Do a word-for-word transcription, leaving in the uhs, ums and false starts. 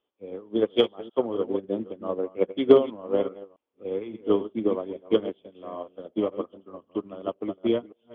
eh, hubiera sido más cómodo, evidentemente, no haber crecido, no haber eh, introducido variaciones en la operativa, por ejemplo, nocturna de la policía,